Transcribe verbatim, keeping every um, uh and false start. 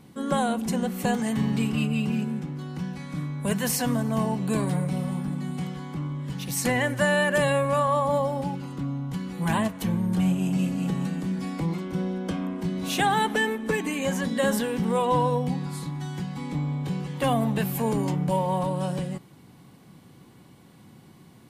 Love till I fell in deep with a Seminole girl. She sent that arrow right through me, sharp and pretty as a desert rose. Don't be fooled, boy.